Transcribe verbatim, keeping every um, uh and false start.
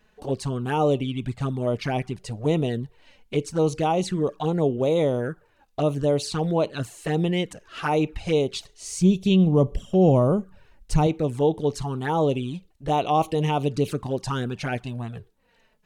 tonality to become more attractive to women. It's those guys who are unaware of their somewhat effeminate, high-pitched, seeking rapport type of vocal tonality that often have a difficult time attracting women.